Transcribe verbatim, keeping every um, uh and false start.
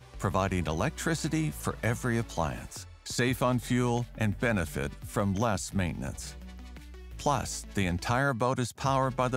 providing electricity for every appliance, safe on fuel, and benefit from less maintenance. Plus, the entire boat is powered by the